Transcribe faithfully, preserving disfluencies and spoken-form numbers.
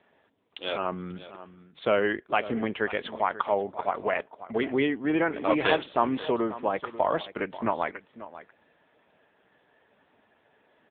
Yeah. Um, so like in winter it gets quite cold, quite wet. We we really don't. We have some sort of like forest, but it's not like